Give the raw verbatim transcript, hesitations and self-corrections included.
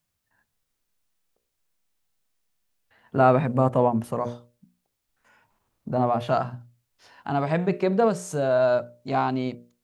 لا بحبها طبعا بصراحة. ده انا بعشقها. انا بحب الكبدة بس آه، يعني